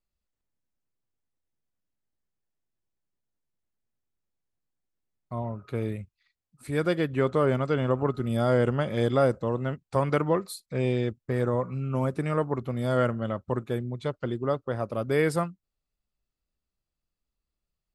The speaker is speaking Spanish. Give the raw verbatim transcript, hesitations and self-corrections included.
Ok. Fíjate que yo todavía no he tenido la oportunidad de verme, es la de Thorne- Thunderbolts, eh, pero no he tenido la oportunidad de vérmela porque hay muchas películas pues atrás de esa.